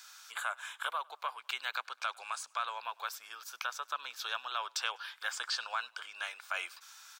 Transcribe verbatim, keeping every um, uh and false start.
Ga re ba kopa go kenya ka potlako masepala wa Makwasi Hills tla sa tsamaiso ya molaotheo ya section one three nine five.